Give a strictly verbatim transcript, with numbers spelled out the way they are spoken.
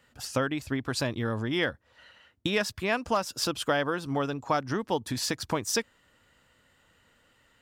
thirty-three percent year over year. E S P N Plus subscribers more than quadrupled to six point six